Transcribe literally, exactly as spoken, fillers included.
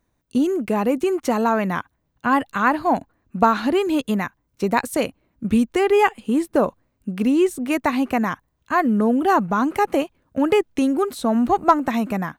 ᱤᱧ ᱜᱮᱹᱨᱮᱡᱤᱧ ᱪᱟᱞᱟᱣ ᱮᱱᱟ ᱟᱨ ᱟᱨᱦᱚᱸ ᱵᱟᱦᱨᱮᱧ ᱦᱮᱡ ᱮᱱᱟ ᱪᱮᱫᱟᱜ ᱥᱮ ᱵᱷᱤᱛᱟᱹᱨ ᱨᱮᱭᱟᱜ ᱦᱤᱸᱥ ᱫᱚ ᱜᱨᱤᱥ ᱜᱮ ᱛᱟᱦᱮᱸ ᱠᱟᱱᱟ ᱟᱨ ᱱᱚᱝᱨᱟ ᱵᱟᱝ ᱠᱟᱛᱮ ᱚᱸᱰᱮ ᱛᱤᱸᱜᱩᱱ ᱥᱚᱢᱵᱷᱚᱵ ᱵᱟᱝ ᱛᱟᱦᱮᱸ ᱠᱟᱱᱟ ᱾